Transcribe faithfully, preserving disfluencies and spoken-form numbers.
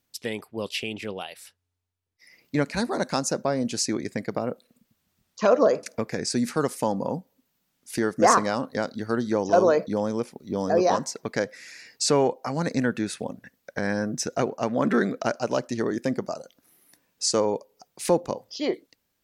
think will change your life? You know, can I run a concept by you and just see what you think about it? Totally. Okay. So you've heard of FOMO, fear of missing yeah. out. Yeah. You heard of YOLO. Totally. You only live, you only oh, live yeah. once. Okay. So I want to introduce one, and I, I'm wondering, I, I'd like to hear what you think about it. So FOPO. Shoot.